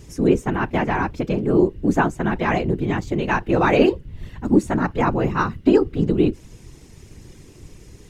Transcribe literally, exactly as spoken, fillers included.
စုဝေးဆန္ဒပြကြတာဖြစ်တယ်လို့ဦးဆောင်ဆန္ဒပြတဲ့လူပညာရှင်တွေကပြောပါတယ်အခုဆန္ဒပြပွဲဟာတရုတ်ပြည်သူတွေ